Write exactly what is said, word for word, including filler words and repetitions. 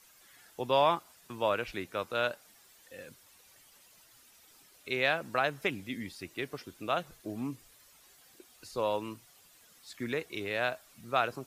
Og da var det slik at eh, jeg ble veldig usikker på slutten der om sånn, skulle jeg være sånn